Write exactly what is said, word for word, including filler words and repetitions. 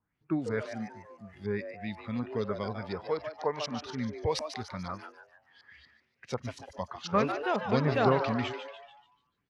ויבחנו את כל הדבר הזה, ויכול להיות שכל מה שמתחיל עם פוסט לפניו, קצת מפוקפק עכשיו. בוא נבדוק אם מישהו...